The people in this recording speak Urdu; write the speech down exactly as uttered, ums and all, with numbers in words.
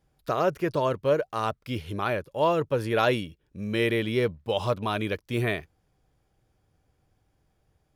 استاد کے طور پر آپ کی حمایت اور پذیرائی میرے لیے بہت معنی رکھتی ہیں۔